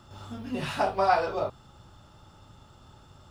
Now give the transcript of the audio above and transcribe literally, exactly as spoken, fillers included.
มันยากมากแล้วแบบ